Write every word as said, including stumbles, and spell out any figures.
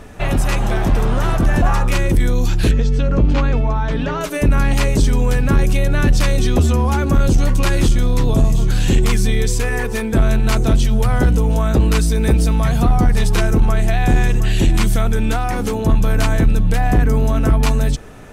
And take back the love that I gave you. It's to the point where I love and I hate you, and I cannot change you, so I must replace you. Oh, easier said than done. I thought you were the one listening to my heart instead of my head. You found another one, but I am the better one. I won't let you